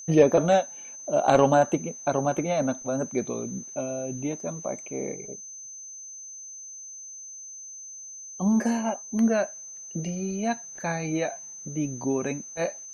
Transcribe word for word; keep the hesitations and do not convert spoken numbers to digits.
Ya karena eh, aromatik aromatiknya enak banget gitu. Eh, dia kan pakai enggak, enggak. Dia kayak digoreng eh